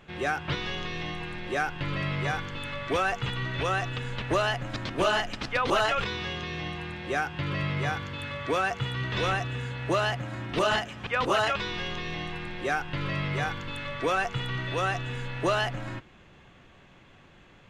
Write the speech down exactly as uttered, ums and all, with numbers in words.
Yeah, yeah, yeah. What, what, what, what, Yo, what? what? Yeah, yeah. What, what, what, what, Yo, what? what? Yeah, yeah. What, what, what?